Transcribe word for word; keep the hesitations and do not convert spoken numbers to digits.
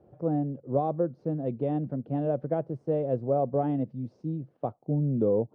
Robertson again from Canada. I forgot to say as well, Brian, if you see Facundo